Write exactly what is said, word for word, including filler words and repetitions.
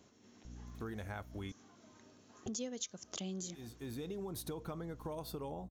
three and a half weeks. Девочка в тренде. Is, is anyone still coming across at all?